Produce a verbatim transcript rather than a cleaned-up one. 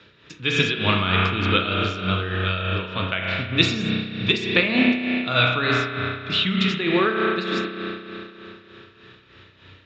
This isn't one of my clues, but uh, this is another uh, little fun fact. This is this band, uh, for as huge as they were, this was